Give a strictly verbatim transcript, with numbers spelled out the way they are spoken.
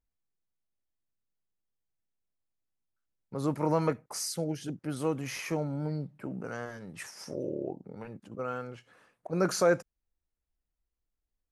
Mas o problema é que são os episódios são muito grandes, fogo, muito grandes. Quando é que sai?